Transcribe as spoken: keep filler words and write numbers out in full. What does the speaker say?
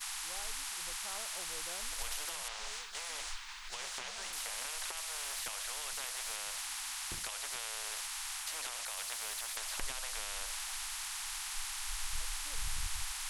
riding with a car over them. 我知道，因为我我是以前他们小时候在这个搞这个，经常搞这个，就是参加那个。